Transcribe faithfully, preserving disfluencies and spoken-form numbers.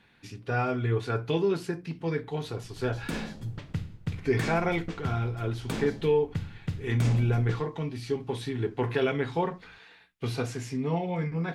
visitable, o sea, todo ese tipo de cosas, o sea, dejar al, al, al sujeto en la mejor condición posible, porque a lo mejor, pues asesinó en un